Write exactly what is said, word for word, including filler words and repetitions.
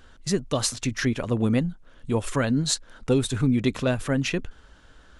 Is it thus that you treat other women, your friends, those to whom you declare friendship?